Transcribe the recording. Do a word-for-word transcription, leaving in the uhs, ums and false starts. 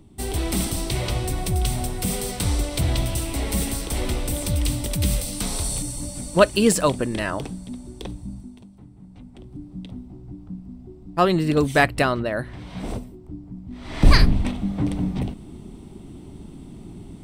What is open now? Probably need to go back down there.